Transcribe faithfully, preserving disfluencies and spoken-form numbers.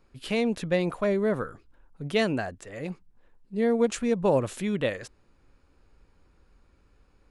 We came to Banquet River again that day, near which we abode a few days.